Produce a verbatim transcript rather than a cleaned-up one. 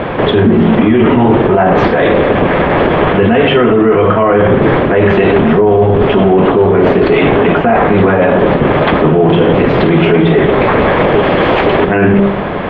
to this beautiful landscape. The nature of the River Corrib makes it draw towards Galway City, exactly where the water is to be treated. And